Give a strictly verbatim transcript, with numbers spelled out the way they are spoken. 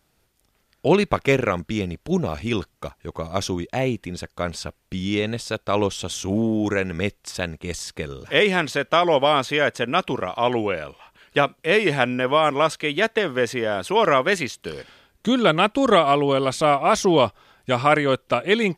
Olipa kerran pieni punahilkka, joka asui äitinsä kanssa pienessä talossa suuren metsän keskellä. Eihän se talo vaan sijaitse Natura-alueella. Ja eihän ne vaan laske jätevesiään suoraan vesistöön. Kyllä Natura-alueella saa asua ja harjoittaa elinkeinoa